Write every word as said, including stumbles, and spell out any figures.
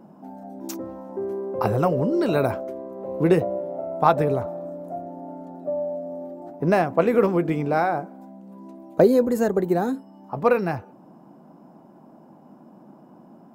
அதெல்லாம் ஒன்றும் இல்லைடா, விடு, பார்த்துக்கலாம். என்ன பள்ளிக்கூடம் போயிட்டீங்களா? பையன் எப்படி சார் படிக்கிறான்? அப்புறம் என்ன,